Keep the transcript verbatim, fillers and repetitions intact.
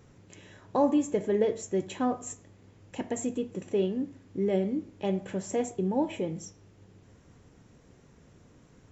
all this develops the child's capacity to think learn and process emotions